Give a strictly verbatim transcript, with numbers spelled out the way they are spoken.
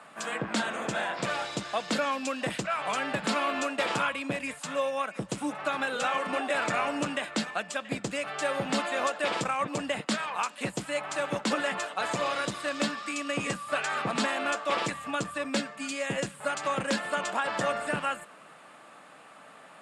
अब ब्राउन मुंडे अंडरग्राउंड मुंडे, गाड़ी मेरी स्लो और फूकता मैं लाउड मुंडे, राउंड मुंडे जब भी देखते वो मुझे होते प्राउड मुंडे, आंखें सेकते वो खुले, शोहरत से मिलती नहीं इज्जत, मेहनत और किस्मत से मिलती है इज्जत और इज्जत भाई बहुत ज्यादा।